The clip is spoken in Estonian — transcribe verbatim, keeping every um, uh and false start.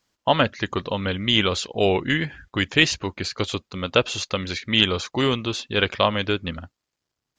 Ametlikult on meil Milos O Ü, kuid Facebookis kasutame täpsustamiseks Milos kujundus- ja reklaamitööd nime.